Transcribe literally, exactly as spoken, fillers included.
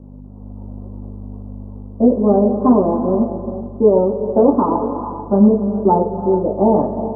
It was, however, still so hot from the flight through the air